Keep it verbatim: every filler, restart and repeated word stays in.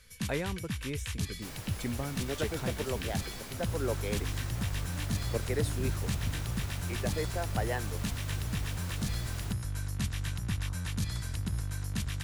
ꯑꯌꯥꯝꯕ ꯀꯦꯁꯁꯤꯡꯗꯗꯤ ꯆꯤꯝꯕꯥꯟꯕꯨ ꯆꯦꯛꯈꯥꯏꯕ por lo que haces, te acepta por lo que eres, porque eres su hijo y te acepta fallando.